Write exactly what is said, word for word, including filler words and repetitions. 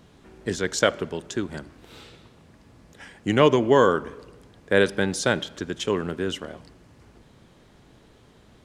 is acceptable to him. You know the word that has been sent to the children of Israel.